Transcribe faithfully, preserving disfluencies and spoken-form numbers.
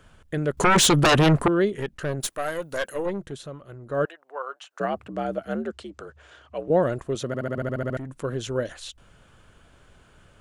In the course of that inquiry, it transpired that owing to some unguarded words dropped by the underkeeper, a warrant was issued for his arrest.